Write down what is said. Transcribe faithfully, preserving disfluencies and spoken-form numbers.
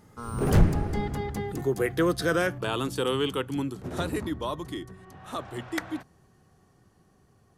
ఇంకో పెట్టవచ్చు కదా. బ్యాలెన్స్ ఇరవై వేలు కట్టు ముందు. అరే నీ బాబుకి ఆ బెట్టింగ్